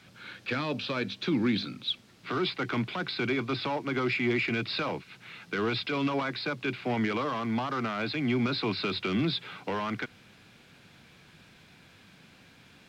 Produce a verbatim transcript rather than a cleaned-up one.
Kalb cites two reasons. First, the complexity of the SALT negotiation itself. There is still no accepted formula on modernizing new missile systems or on